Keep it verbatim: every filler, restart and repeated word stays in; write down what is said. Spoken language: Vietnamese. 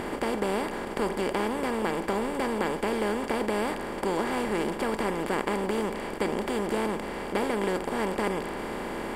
Cái Bé thuộc dự án Ngăn mặn tống, ngăn mặn cái lớn, cái bé của hai huyện Châu Thành và An Biên, tỉnh Kiên Giang đã lần lượt hoàn thành